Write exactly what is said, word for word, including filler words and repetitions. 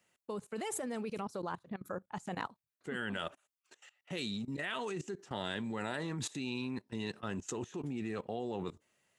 both for this, and then we can also laugh at him for S N L. Fair enough. Hey, now is the time when I am seeing in, on social media all over